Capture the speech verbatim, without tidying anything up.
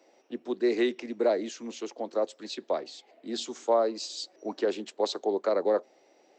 e poder reequilibrar isso nos seus contratos principais. Isso faz com que a gente possa colocar agora